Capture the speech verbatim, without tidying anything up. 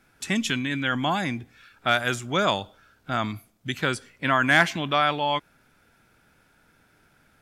tension in their mind uh, as well, um, because in our national dialogue,